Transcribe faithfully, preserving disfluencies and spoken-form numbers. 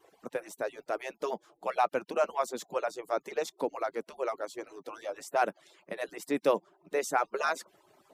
de este ayuntamiento con la apertura de nuevas escuelas infantiles como la que tuve la ocasión el otro día de estar en el distrito de San Blas.